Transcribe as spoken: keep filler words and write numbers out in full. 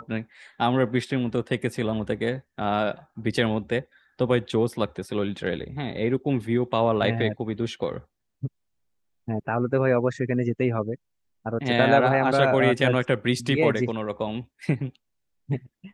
আমরা বৃষ্টির মতো থেকেছিলাম ওটাকে আহ বিচের মধ্যে, তো ভাই জোস লাগতেছিল লিটারালি। হ্যাঁ, এরকম ভিউ পাওয়া লাইফে হ্যাঁ খুবই দুষ্কর। হ্যাঁ, তাহলে তো ভাই অবশ্যই এখানে যেতেই হবে। আর হচ্ছে হ্যাঁ, তাহলে আর ভাই আমরা আশা করি আহ, যেন একটা বৃষ্টি গিয়ে পড়ে যে কোনো রকম।